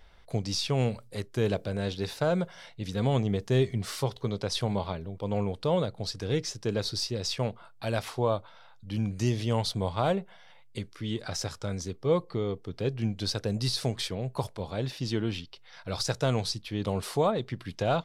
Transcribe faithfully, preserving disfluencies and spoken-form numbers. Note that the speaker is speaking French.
condition était l'apanage des femmes, évidemment, on y mettait une forte connotation morale. Donc pendant longtemps, on a considéré que c'était l'association à la fois d'une déviance morale et puis à certaines époques, euh, peut-être d'une, de certaines dysfonctions corporelles, physiologiques. Alors certains l'ont situé dans le foie et puis plus tard,